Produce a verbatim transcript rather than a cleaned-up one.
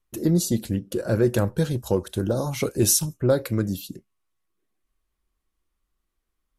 Hémicyclique avec un périprocte large et sans plaque modifiée.